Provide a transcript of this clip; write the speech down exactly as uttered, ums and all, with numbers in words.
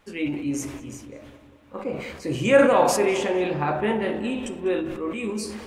ring is easier. Okay, so here the oxidation will happen and it will produce